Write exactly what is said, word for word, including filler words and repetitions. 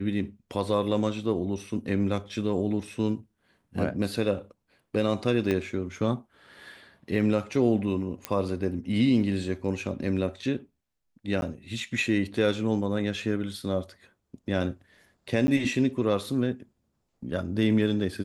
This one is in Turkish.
ne bileyim pazarlamacı da olursun, emlakçı da olursun. E, Evet. Mesela ben Antalya'da yaşıyorum şu an. Emlakçı olduğunu farz edelim. İyi İngilizce konuşan emlakçı, yani hiçbir şeye ihtiyacın olmadan yaşayabilirsin artık. Yani kendi işini kurarsın ve yani deyim yerindeyse